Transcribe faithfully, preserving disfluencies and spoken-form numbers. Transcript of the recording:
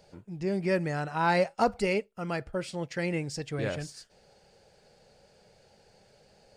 I'm doing good, man. I update on my personal training situation. Yes.